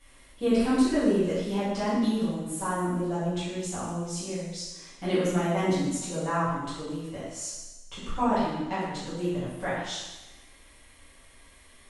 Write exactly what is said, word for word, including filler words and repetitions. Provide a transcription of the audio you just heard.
He had come to believe that he had done evil in silently loving Teresa all these years, and it was my vengeance to allow him to believe this, to prod him ever to believe it afresh.